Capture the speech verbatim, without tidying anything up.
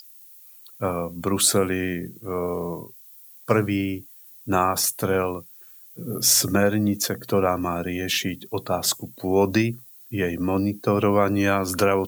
v Bruseli prvý nástrel smernice, ktorá má riešiť otázku pôdy, jej monitorovania, zdravotného